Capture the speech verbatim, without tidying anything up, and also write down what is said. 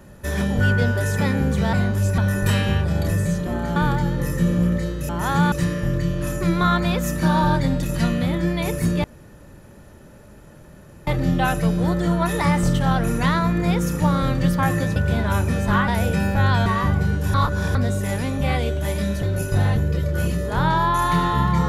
We've been best friends right from the start. Mommy's calling to come in, it's getting dark, but we'll do one last trot around this wondrous park, cause we can our roots high from on the Serengeti plains.